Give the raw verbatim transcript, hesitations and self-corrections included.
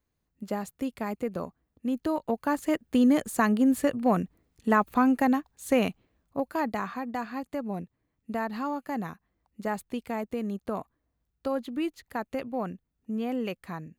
ᱡᱟᱹᱥᱛᱤ ᱠᱟᱭᱛᱮᱫᱚ ᱱᱤᱛᱳᱜ ᱚᱠᱟᱥᱮᱫ ᱛᱤᱱᱟᱹᱜ ᱥᱟᱺᱜᱤᱧ ᱥᱮᱫ ᱵᱚᱱ ᱞᱟᱯᱷᱟᱝ ᱠᱟᱱᱟ ᱥᱮ ᱚᱠᱟ ᱰᱟᱦᱟᱨ ᱰᱟᱦᱟᱨ ᱛᱮᱵᱚᱱ ᱰᱟᱨᱦᱟᱣ ᱟᱠᱟᱱᱟ, ᱡᱟᱹᱥᱛᱤ ᱠᱟᱭᱛᱮ ᱱᱤᱛᱳᱜ ᱛᱚᱡᱵᱤᱡ ᱠᱟᱛᱮᱜ ᱵᱚᱱ ᱧᱮᱞ ᱞᱮᱠᱷᱟᱱ